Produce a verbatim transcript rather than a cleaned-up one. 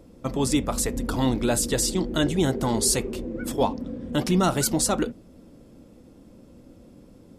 imposé par cette grande glaciation induit un temps sec, froid, un climat responsable